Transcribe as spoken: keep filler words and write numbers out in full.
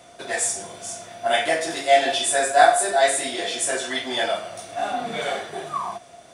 the decimals. And I get to the end and she says, that's it? I say, yeah. She says, read me another.